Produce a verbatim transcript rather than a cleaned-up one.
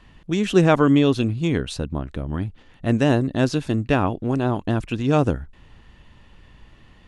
"We usually have our meals in here," said Montgomery, and then, as if in doubt, went out after the other.